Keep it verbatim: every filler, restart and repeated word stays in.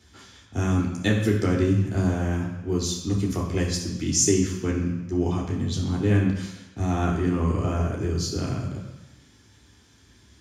Um, everybody uh, was looking for a place to be safe when the war happened in Somalia, and uh, you know uh, there was uh,